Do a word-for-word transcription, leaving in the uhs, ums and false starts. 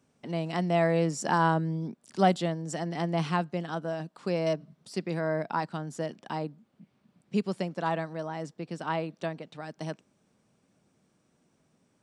And there is um, legends, and, and there have been other queer superhero icons that I people think that I don't realize because I don't get to write the headline.